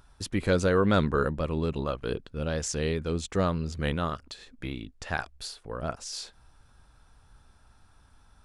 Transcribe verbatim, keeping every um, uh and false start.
It's because I remember but a little of it that I say those drums may not be taps for us.